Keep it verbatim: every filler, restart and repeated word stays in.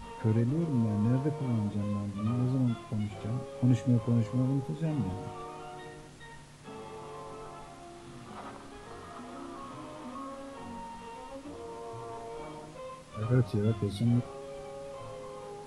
Köreliyorum ya. Nerede kullanacağım ben bunu? Ne zaman konuşacağım? Konuşmaya konuşmaya unutacağım yani. Evet ya, kesinlikle.